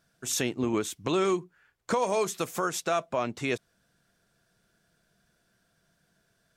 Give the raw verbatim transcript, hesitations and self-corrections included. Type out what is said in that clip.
Saint Louis Blue, co-host the First Up on T S